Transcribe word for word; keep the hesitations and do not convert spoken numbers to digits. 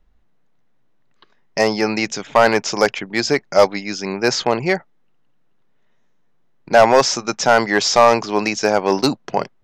and you'll need to find and select your music. I'll be using this one here. Now most of the time your songs will need to have a loop point.